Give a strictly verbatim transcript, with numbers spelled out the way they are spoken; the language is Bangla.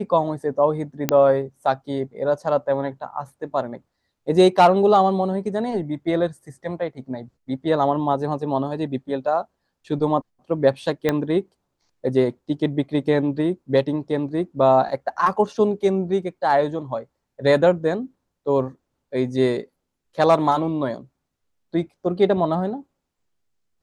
কম হয়েছে, তাওহীদ হৃদয়, সাকিব এরা ছাড়া তেমন একটা আসতে পারে নাই। এই যে এই কারণগুলো আমার মনে হয় কি জানি, বিপিএল এর সিস্টেমটাই ঠিক নাই। বিপিএল আমার মাঝে মাঝে মনে হয় যে বিপিএলটা শুধুমাত্র ব্যবসা কেন্দ্রিক, এই যে টিকিট বিক্রি কেন্দ্রিক, ব্যাটিং কেন্দ্রিক বা একটা আকর্ষণ কেন্দ্রিক একটা আয়োজন হয়, রেদার দেন তোর এই যে খেলার মান উন্নয়ন। তুই তোর কি এটা মনে হয় না?